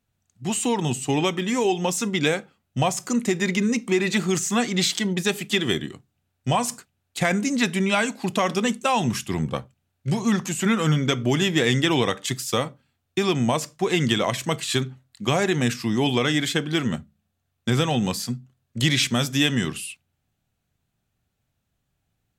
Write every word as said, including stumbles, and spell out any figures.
Bu sorunun sorulabiliyor olması bile Musk'ın tedirginlik verici hırsına ilişkin bize fikir veriyor. Musk kendince dünyayı kurtardığına ikna olmuş durumda. Bu ülküsünün önünde Bolivya engel olarak çıksa, Elon Musk bu engeli aşmak için gayrimeşru yollara girişebilir mi? Neden olmasın? Girişmez diyemiyoruz.